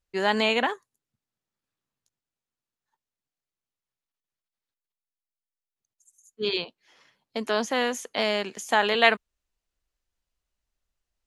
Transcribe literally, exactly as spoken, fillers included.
Viuda Negra. Sí. Entonces, el- sale la hermana.